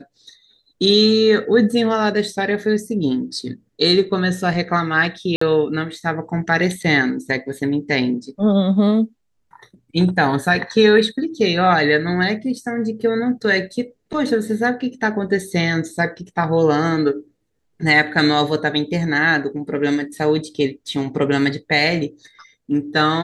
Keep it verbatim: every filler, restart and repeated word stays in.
E o desenrolar da história foi o seguinte: ele começou a reclamar que eu não estava comparecendo, se é que você me entende. Uhum. Então, só que eu expliquei, olha, não é questão de que eu não tô, é que, poxa, você sabe o que que tá acontecendo, você sabe o que que tá rolando. Na época, meu avô estava internado com um problema de saúde, que ele tinha um problema de pele. Então,